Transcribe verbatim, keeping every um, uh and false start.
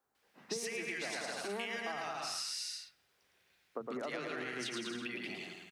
Save yourself and us. But the other is rebuking him.